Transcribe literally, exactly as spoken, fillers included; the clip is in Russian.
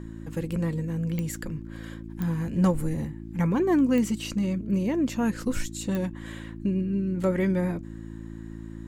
в оригинале на английском новые романы англоязычные, и я начала их слушать во время